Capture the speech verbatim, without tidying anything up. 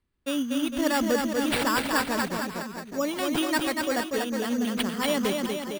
ಈ ತರ ಬದುಕಿ ಸಾಕಾಗಿದೆ. ಒಳ್ಳೆ ಜೀವನ ಕಟ್ಕೊಳ್ಳಕ್ಕೆ ನಂಗೆ ಸಹಾಯ ಬೇಕು.